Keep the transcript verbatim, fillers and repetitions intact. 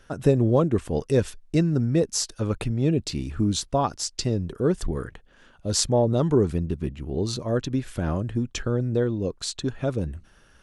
Then wonderful if, in the midst of a community whose thoughts tend earthward, a small number of individuals are to be found who turn their looks to heaven.